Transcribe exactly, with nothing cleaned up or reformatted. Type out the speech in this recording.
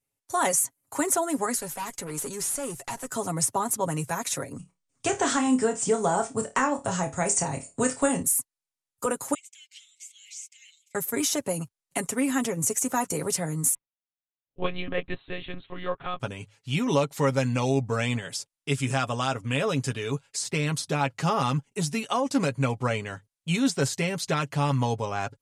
Plus, Quince only works with factories that use safe, ethical, and responsible manufacturing. Get the high-end goods you'll love without the high price tag with Quince. Go to quince dot com slash style for free shipping and three sixty-five day returns. When you make decisions for your company, you look for the no-brainers. If you have a lot of mailing to do, stamps dot com is the ultimate no-brainer. Use the stamps dot com mobile app